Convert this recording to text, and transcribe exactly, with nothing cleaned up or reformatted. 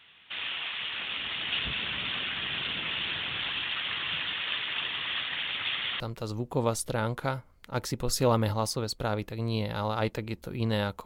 Tam tá zvuková stránka, ak si posielame hlasové správy, tak nie, ale aj tak je to iné ako